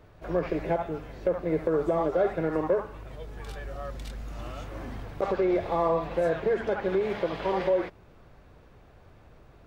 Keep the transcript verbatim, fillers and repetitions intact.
Commercial captain, certainly for as long as I can remember. Property of uh, Pierce McNamee from Convoy.